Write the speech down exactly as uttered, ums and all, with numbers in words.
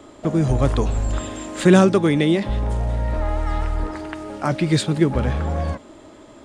तो कोई होगा तो, फिलहाल तो कोई नहीं है, आपकी किस्मत के ऊपर है।